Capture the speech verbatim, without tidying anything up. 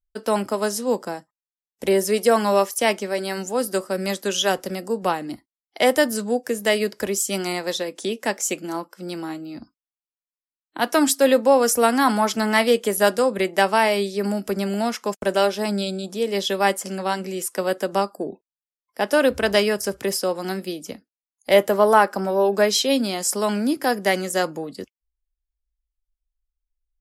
тонкого звука, произведенного втягиванием воздуха между сжатыми губами. Этот звук издают крысиные вожаки как сигнал к вниманию. О том, что любого слона можно навеки задобрить, давая ему понемножку в продолжение недели жевательного английского табаку, который продается в прессованном виде. Этого лакомого угощения слон никогда не забудет.